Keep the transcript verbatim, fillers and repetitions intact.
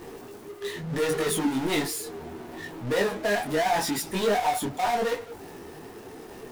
Desde su niñez, Berta ya asistía a su padre